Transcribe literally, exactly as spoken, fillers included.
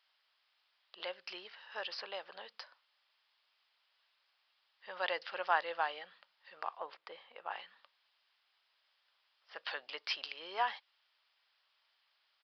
Levd liv høres så levende ut. Hun var redd for å være i veien. Hun var alltid i veien. Selvfølgelig tilgir jeg.